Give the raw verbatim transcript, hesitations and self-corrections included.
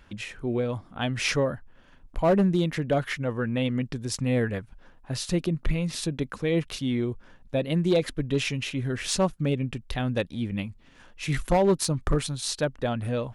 who will, I'm sure, pardon the introduction of her name into this narrative, has taken pains to declare to you that in the expedition she herself made into town that evening, she followed some persons step downhill,